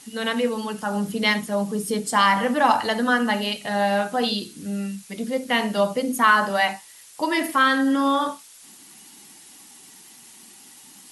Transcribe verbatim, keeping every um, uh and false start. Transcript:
non avevo molta confidenza con questi H R, però la domanda che eh, poi mh, riflettendo ho pensato è come fanno